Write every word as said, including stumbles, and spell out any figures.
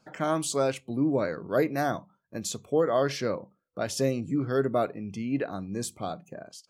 com slash Blue Wire right now and support our show by saying you heard about Indeed on this podcast.